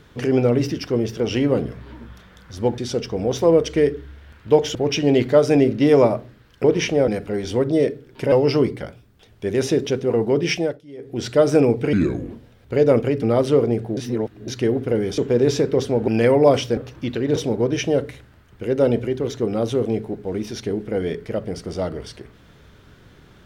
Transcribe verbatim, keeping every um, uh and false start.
kriminalističkom istraživanju zbog Sisačko-moslavačke, dok su počinjenih kaznenih dijela godišnjane proizvodnje kraja ožujka. pedesetčetverogodišnjak je uz kaznenu prijavu predan pritom nadzorniku Policijske uprave pedesetosmogodišnjak neovlašten i tridesetosmogodišnjak predani pritvorskom nadzorniku Policijske uprave Krapinsko-zagorske.